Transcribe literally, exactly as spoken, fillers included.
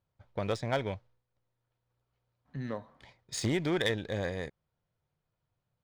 cuando hacen algo. No. Sí, dude, el, eh,